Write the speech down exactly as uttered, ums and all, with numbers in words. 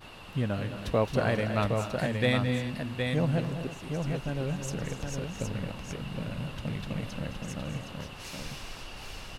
you know, twelve to eighteen months, and then and then he'll have he'll have an anniversary episode coming up in twenty twenty-three. So